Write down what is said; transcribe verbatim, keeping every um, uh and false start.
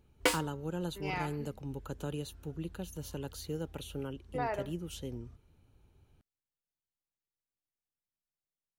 Elabora l'esborrany de convocatòries públiques de selecció de personal interí docent.